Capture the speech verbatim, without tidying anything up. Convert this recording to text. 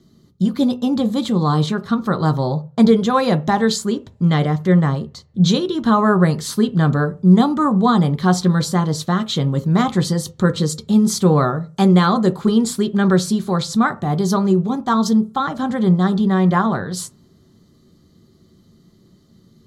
You can individualize your comfort level and enjoy a better sleep night after night. J D Power ranks Sleep Number number one in customer satisfaction with mattresses purchased in-store. And now the Queen Sleep Number C four Smart Bed is only one thousand five hundred ninety-nine dollars.